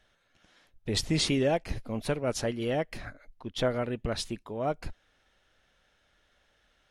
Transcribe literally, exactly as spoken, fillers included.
Pestizidak, kontserbatzaileak, kutsagarri plastikoak...